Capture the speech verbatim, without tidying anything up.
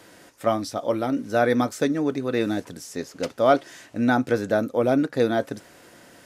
ፍራንሷ ኦላንድ ዛሬ ማክሰኞ ወዲህ ወደ ዩናይትድ ስቴትስ ገብተዋል። እናም ፕሬዚዳንት ኦላንድ ከዩናይትድ